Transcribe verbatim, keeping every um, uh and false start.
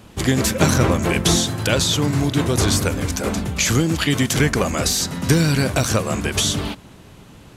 გენთ ახალ ამბებს და სომოდებაძესთან ერთად. ჩვენ ვყიდით რეკლამას და არა ახალ ამბებს.